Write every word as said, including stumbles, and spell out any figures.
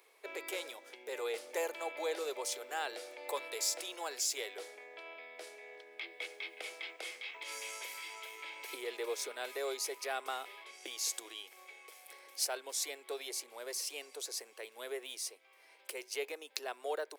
pequeño pero eterno vuelo devocional con destino al cielo. Y el devocional de hoy se llama Bisturí. Salmo ciento diecinueve, ciento sesenta y nueve dice: que llegue mi clamor a tu